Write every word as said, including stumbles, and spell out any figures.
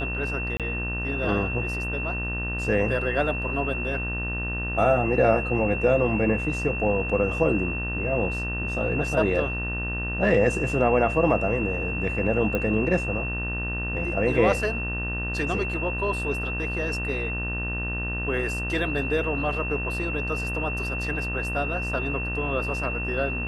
empresa que tiene uh-huh. el sistema, sí. te regalan por no vender. Ah, mira, es como que te dan un beneficio por, por el holding, digamos. No, sabe, no sabía. Eh, es, es una buena forma también de, de generar un pequeño ingreso, ¿no? Eh, y, y que... lo hacen, si no sí. me equivoco, su estrategia es que pues quieren vender lo más rápido posible, entonces toman tus acciones prestadas sabiendo que tú no las vas a retirar en